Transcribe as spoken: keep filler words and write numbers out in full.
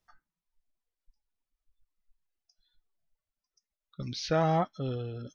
Comme ça, euh,